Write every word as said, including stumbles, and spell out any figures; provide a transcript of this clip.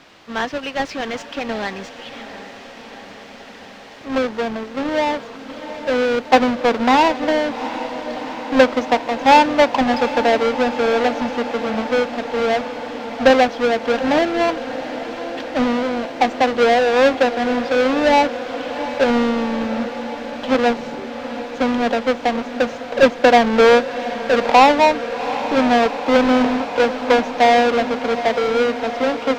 Más obligaciones que no dan espina. Muy buenos días, eh, para informarles lo que está pasando con los operarios de aseo de las instituciones educativas de la ciudad de Armenia. Eh, hasta el día de hoy, ya son once días, eh, que las señoras están esperando el pago y no tienen respuesta de la Secretaría de Educación, que